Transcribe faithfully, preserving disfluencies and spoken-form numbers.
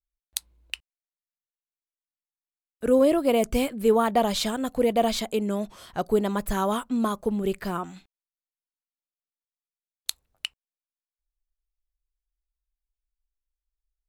Rũĩ rũgerete thĩ wa ndaraca na kũrĩa ndaraca ĩno kwĩna matawa ma kũmũrĩka.